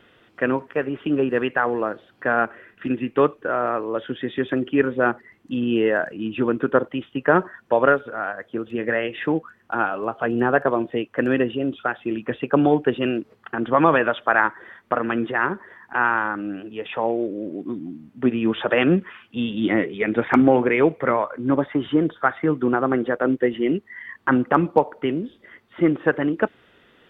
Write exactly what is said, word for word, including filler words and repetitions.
que no quedessin gairebé taules, que fins i tot eh, l'associació Sant Quirze i, eh, i Joventut Artística, pobres, eh, aquí els hi agraeixo eh, la feinada que van fer, que no era gens fàcil i que sé que molta gent ens vam haver d'esperar per menjar, eh, i això ho, vull dir, ho sabem i, i, i ens sap molt greu, però no va ser gens fàcil donar de menjar tanta gent en tan poc temps sense tenir cap